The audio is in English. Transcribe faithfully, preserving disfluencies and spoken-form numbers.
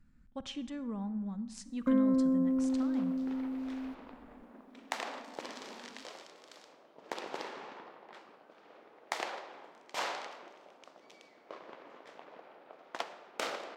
What you do wrong once, you can alter the next time.